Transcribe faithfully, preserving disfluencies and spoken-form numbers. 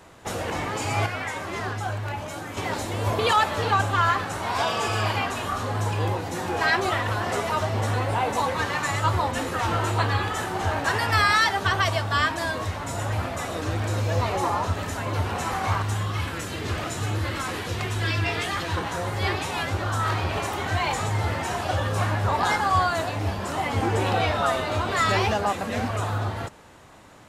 พี่ยศพี่ยศคะน้ำอยู่ไหนคะเอาของก่อนได้ไหมเอาของก่อนนะอันนึงนะเดี๋ยวค่ะถ่ายเดี๋ยวแป๊บนึงเดี๋ยวรอกันนึง